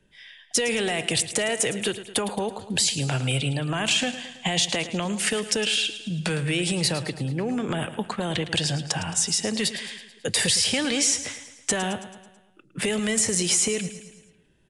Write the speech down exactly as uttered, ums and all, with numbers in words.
Tegelijkertijd heb je toch ook, misschien wat meer in de marge, hashtag non-filter, beweging zou ik het niet noemen, maar ook wel representaties. Hè. Dus het verschil is dat veel mensen zich zeer